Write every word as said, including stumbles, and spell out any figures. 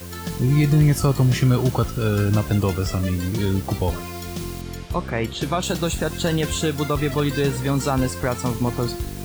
Jedynie co, to musimy układ e, napędowy sami e, kupować. Okej, okay. Czy wasze doświadczenie przy budowie bolidu jest związane z pracą w motor